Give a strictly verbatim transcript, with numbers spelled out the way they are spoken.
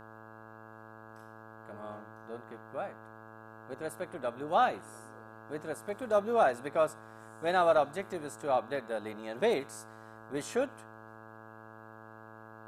Come on, don't keep quiet. With respect to W I's, with respect to W I's, because when our objective is to update the linear weights, we should